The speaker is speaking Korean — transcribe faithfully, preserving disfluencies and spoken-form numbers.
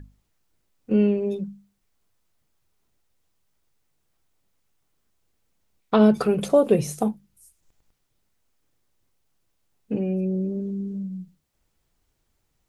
음, 아, 그런 투어도 있어? 음,